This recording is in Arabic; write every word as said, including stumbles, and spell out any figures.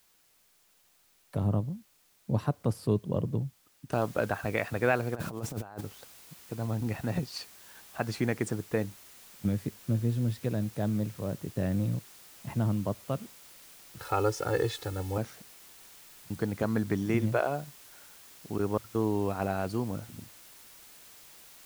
كهرباء. وحتى الصوت برضو. طب ده احنا جاي احنا كده على فكرة خلصنا تعادل. كده ما نجحناش. محدش فينا كسب التاني. ما في ما فيش مشكلة، نكمل في وقت تاني. احنا هنبطل. خلاص اه قشطة انا موافق. ممكن نكمل بالليل م- بقى. وبرضو على عزومة.